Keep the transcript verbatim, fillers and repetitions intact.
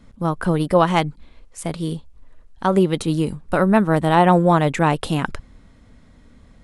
"Well, Cody, go ahead," said he. "I'll leave it to you, but remember that I don't want a dry camp."